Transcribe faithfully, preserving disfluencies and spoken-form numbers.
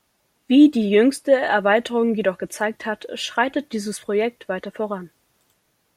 Wie die jüngste Erweiterung jedoch gezeigt hat, schreitet dieses Projekt weiter voran.